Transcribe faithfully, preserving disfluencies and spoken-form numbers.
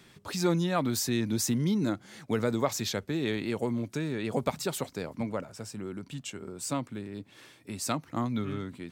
prisonnière de ces, de ces mines où elle va devoir s'échapper et, et remonter et repartir sur Terre. Donc voilà, ça c'est le, le pitch simple et, et simple hein, de, mmh. qui est